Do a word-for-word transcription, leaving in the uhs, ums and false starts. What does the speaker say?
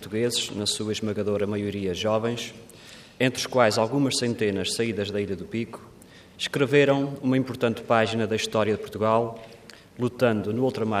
portugueses, na sua esmagadora maioria jovens, entre os quais algumas centenas saídas da Ilha do Pico, escreveram uma importante página da história de Portugal, lutando no ultramar